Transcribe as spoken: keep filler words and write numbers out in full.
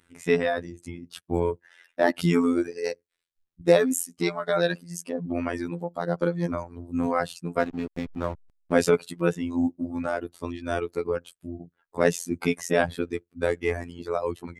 tem que ser realista e, tipo, é aquilo, é, deve-se ter uma galera que diz que é bom, mas eu não vou pagar pra ver, não. Não, não acho que não vale meu tempo, não. Mas só que, tipo assim, o, o Naruto, falando de Naruto agora, tipo, quais, o que que você achou de- da Guerra Ninja lá, a última